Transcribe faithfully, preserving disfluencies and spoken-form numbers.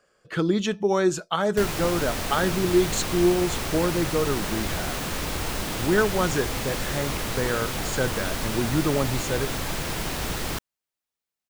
Collegiate boys either go to Ivy League schools or they go to rehab. Where was it that Hank Baer said that? And were you the one who said it?